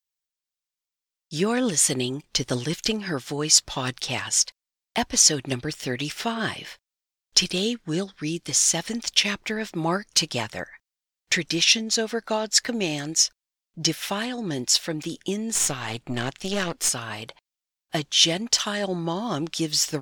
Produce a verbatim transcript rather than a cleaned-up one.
You're listening to the Lifting Her Voice podcast, episode number thirty-five. Today we'll read the seventh chapter of Mark together. Traditions over God's commands, defilements from the inside, not the outside. A Gentile mom gives the